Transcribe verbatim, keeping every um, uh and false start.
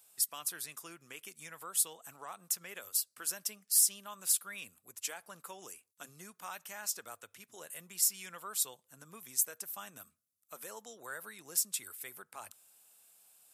Sponsors include Make It Universal and Rotten Tomatoes, presenting Scene on the Screen with Jacqueline Coley, a new podcast about the people at N B C Universal and the movies that define them. Available wherever you listen to your favorite podcast.